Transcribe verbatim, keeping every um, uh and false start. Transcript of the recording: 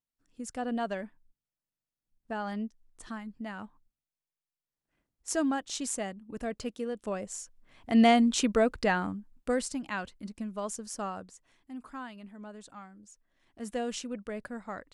He's got another Valentine now. So much she said with articulate voice, and then she broke down, bursting out into convulsive sobs and crying in her mother's arms, as though she would break her heart.